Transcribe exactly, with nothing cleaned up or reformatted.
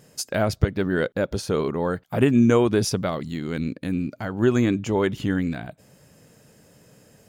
aspect of your episode, or I didn't know this about you, and, and I really enjoyed hearing that.